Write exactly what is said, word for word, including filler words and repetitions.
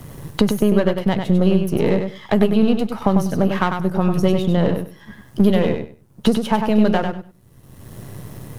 to see where the connection leads you. I think you need to constantly have the conversation of, you know, just check in with them